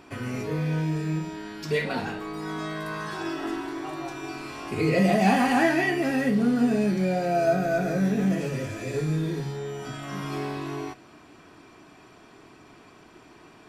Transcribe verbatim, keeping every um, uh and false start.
biết mà